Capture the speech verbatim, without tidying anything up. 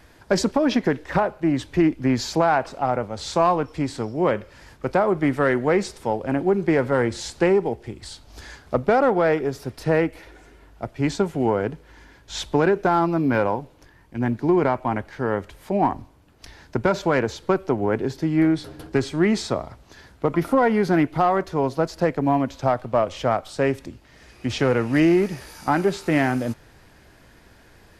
I suppose you could cut these, these slats out of a solid piece of wood, but that would be very wasteful and it wouldn't be a very stable piece. A better way is to take a piece of wood, split it down the middle, and then glue it up on a curved form. The best way to split the wood is to use this resaw. But before I use any power tools, let's take a moment to talk about shop safety. Be sure to read, understand, and